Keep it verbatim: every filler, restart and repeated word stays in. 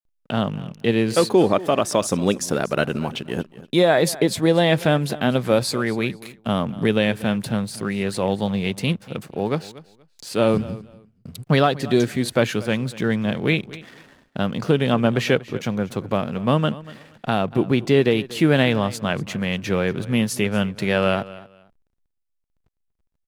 Um, it is. Oh, cool! I thought I saw some links to that, but I didn't watch it yet. Yeah, it's it's Relay F M's anniversary week. Um, Relay F M turns three years old on the eighteenth of August, so we like to do a few special things during that week, um, including our membership, which I'm going to talk about in a moment. Uh, but we did a Q and A last night, which you may enjoy. It was me and Stephen together.